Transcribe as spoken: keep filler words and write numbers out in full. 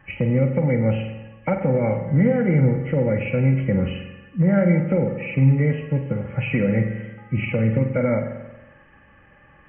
してみようと思います。あとはメアリーも今日は一緒に来てます。メアリーと心霊スポットの橋をね、一緒に撮ったら